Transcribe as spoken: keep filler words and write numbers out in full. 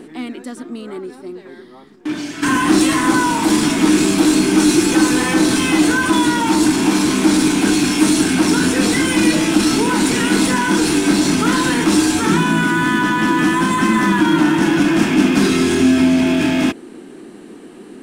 and it doesn't mean anything.